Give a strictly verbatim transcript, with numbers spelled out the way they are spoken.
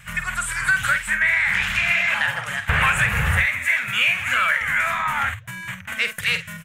ってことするぞこいつめ。なんだこれ。まずい、全然見えんぞ。ええ